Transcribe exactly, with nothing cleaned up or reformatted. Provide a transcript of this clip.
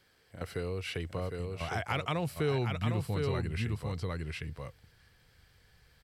I feel shape up. I, feel, you know, shape I, up. I, I don't feel I, I, beautiful, I don't feel until I get a beautiful shape until I get a shape up.